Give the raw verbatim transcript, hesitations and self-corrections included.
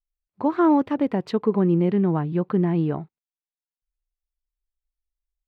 ご飯を食べた直後に寝るのは良くないよ。